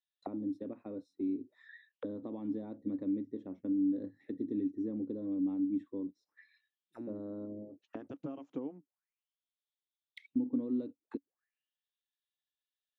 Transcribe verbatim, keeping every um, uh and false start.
أتعلّم سباحة بس آآ طبعًا زي عادتي ما كمّلتش عشان حتّة الالتزام وكده ما عنديش خالص. ف إمم. يعني أنت بتعرف تعوم؟ ممكن أقول لك